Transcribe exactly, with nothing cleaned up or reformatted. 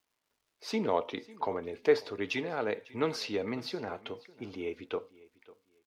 Si noti come nel testo originale non sia menzionato il lievito.